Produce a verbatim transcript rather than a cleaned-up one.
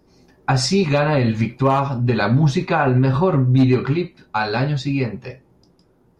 Así gana el Victoire de la música al mejor videoclip al año siguiente.